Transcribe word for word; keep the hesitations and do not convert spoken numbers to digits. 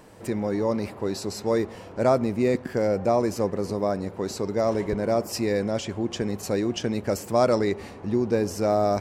I onih koji su svoj radni vijek dali za obrazovanje, koji su odgajali generacije naših učenica i učenika, stvarali ljude za